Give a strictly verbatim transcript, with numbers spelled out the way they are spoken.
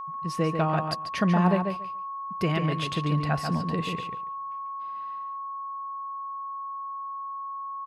is they got traumatic damage to the intestinal tissue.